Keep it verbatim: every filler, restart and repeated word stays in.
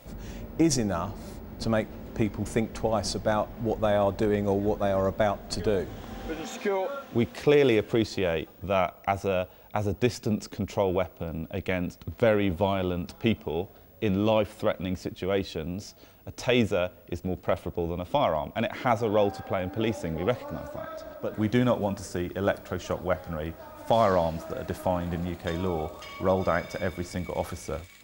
is enough to make people think twice about what they are doing or what they are about to do. We clearly appreciate that as a, as a distance control weapon against very violent people in life-threatening situations, a taser is more preferable than a firearm, and it has a role to play in policing, we recognise that. But we do not want to see electroshock weaponry, firearms that are defined in U K law, rolled out to every single officer.